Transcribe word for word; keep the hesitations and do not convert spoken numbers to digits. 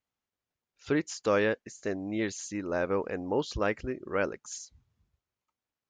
Fritz Steuer stands near sea level and most likely relics.